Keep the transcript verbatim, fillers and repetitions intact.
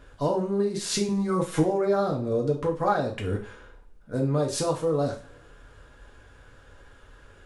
Only Signor Floriano, the proprietor, and myself are left.